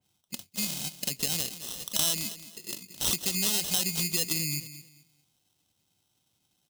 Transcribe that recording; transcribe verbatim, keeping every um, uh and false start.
I got it. Um, to promote, how did you get in